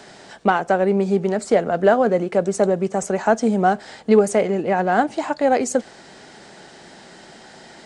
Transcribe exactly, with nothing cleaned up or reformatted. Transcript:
مع تغريمه بنفس المبلغ، وذلك بسبب تصريحاتهما لوسائل الإعلام في حق رئيس